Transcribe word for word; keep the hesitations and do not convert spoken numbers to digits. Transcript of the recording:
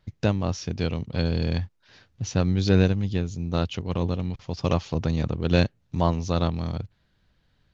İlkten bahsediyorum. Ee, mesela müzeleri mi gezdin, daha çok oraları mı fotoğrafladın ya da böyle manzara mı?